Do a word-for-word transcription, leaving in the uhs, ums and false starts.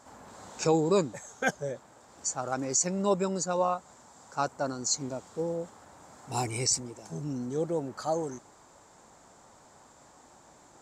겨울은 네. 사람의 생로병사와 같다는 생각도 많이 했습니다. 봄, 여름, 가을